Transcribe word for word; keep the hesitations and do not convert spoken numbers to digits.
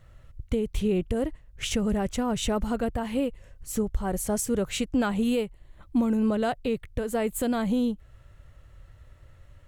ते थिएटर शहराच्या अशा भागात आहे जो फारसा सुरक्षित नाहीये, म्हणून मला एकटं जायचं नाही.